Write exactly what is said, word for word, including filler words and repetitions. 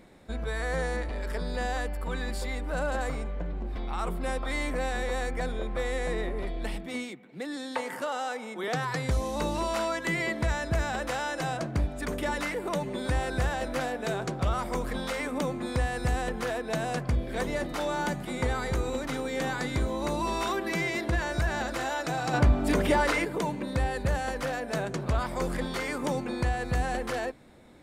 خلات كل شي باين، عرفنا بيها يا قلبي الحبيب من اللي خاين. ويا عيوني لا لا لا لا تبكي عليهم، لا لا لا لا راحوا خليهم، لا لا لا لا غالية دموعك يا عيوني. ويا عيوني لا لا لا لا تبكي عليهم، لا لا لا لا راحوا خليهم، لا لا لا